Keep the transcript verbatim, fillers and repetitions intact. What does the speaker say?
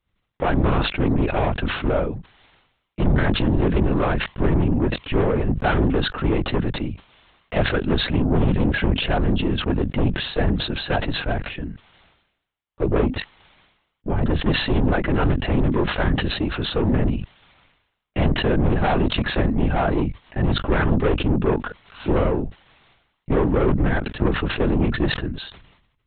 By mastering the art of flow, imagine living a life brimming with joy and boundless creativity, effortlessly weaving through challenges with a deep sense of satisfaction. But wait, why does this seem like an unattainable fantasy for so many? Enter Mihaly Csikszentmihalyi and his groundbreaking book, Flow, your roadmap to a fulfilling existence.